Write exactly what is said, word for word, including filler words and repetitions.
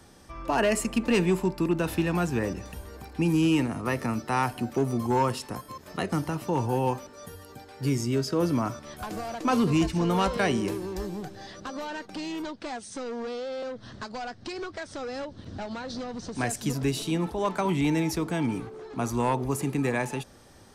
Parece que previu o futuro da filha mais velha. Menina, vai cantar que o povo gosta, vai cantar forró, dizia o seu Osmar. Mas o ritmo não atraía. Agora quem não quer sou eu, agora quem não quer sou eu, é o mais novo sucesso. Mas quis o destino colocar o gênero em seu caminho. Mas logo você entenderá essa história.